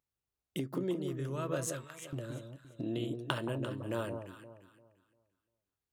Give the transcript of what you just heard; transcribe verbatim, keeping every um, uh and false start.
ikumi n'ibiri wabaza mwenda ni ana na munaana.